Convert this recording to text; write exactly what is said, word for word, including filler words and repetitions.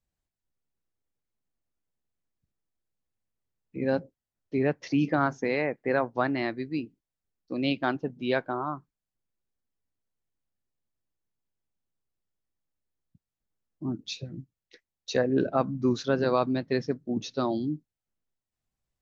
तेरा तेरा थ्री कहाँ से है? तेरा वन है अभी भी। तूने एक आंसर दिया कहाँ? अच्छा, चल अब दूसरा जवाब मैं तेरे से पूछता हूँ।